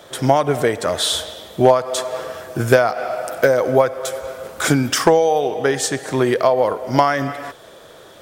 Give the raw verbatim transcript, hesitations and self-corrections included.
to motivate us, what that uh, what control basically our mind.